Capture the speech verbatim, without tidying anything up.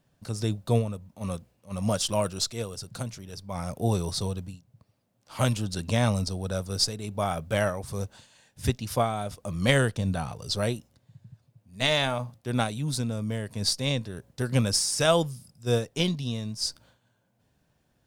because they go on a on a on a much larger scale. It's a country that's buying oil, so it'll be hundreds of gallons or whatever. Say they buy a barrel for fifty-five American dollars, right? Now they're not using the American standard. They're gonna sell the Indians